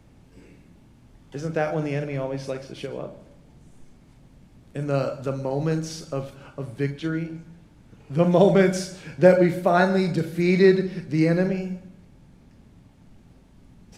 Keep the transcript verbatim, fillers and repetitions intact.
Isn't that when the enemy always likes to show up? In the, the moments of, of victory, the moments that we finally defeated the enemy.